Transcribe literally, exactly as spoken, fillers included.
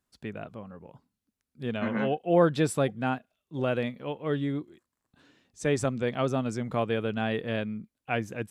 be that vulnerable, you know, mm-hmm. or, or just like not letting, or, or you say something. I was on a Zoom call the other night and I, I